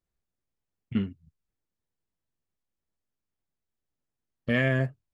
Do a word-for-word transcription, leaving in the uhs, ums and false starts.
うん。ええ。